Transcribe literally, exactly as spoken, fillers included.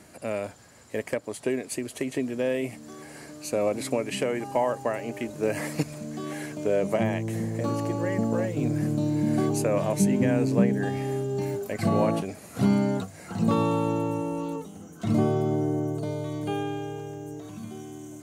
Uh, had a couple of students he was teaching today, so I just wanted to show you the part where I emptied the the vac, and it's getting ready to rain. So I'll see you guys later. Thanks for watching.